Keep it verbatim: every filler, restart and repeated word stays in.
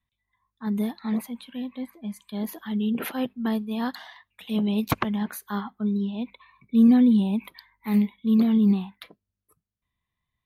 Other unsaturated esters identified by their cleavage products are oleate, linoleate, and linolenate.